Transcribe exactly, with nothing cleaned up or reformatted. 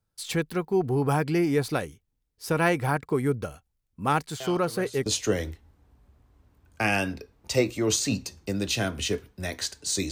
Yes क्षेत्रको भूभागले यसलाई सराइघाटको युद्ध, मार्च सोह्र सय एक and take your seat in the championship next season.